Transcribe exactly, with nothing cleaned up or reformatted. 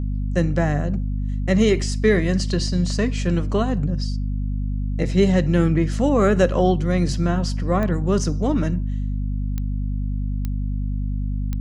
than bad, and he experienced a sensation of gladness. If he had known before that Oldring's masked rider was a woman,